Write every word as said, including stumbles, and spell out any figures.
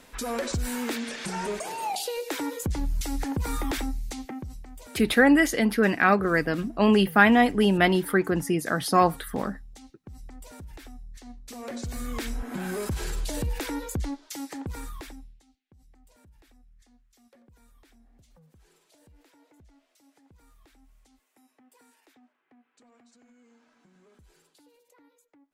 To turn this into an algorithm, only finitely many frequencies are solved for.